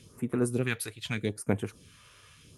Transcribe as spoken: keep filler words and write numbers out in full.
i tyle zdrowia psychicznego, jak skończysz.